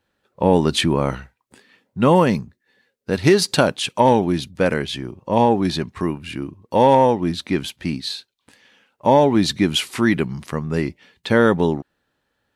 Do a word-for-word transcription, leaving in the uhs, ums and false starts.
all that you are, knowing that His touch always betters you, always improves you, always gives peace, always gives freedom from the terrible